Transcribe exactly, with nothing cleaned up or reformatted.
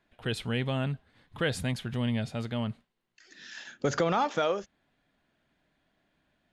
Chris Raybon. Chris, thanks for joining us. How's it going? What's going on, fellas?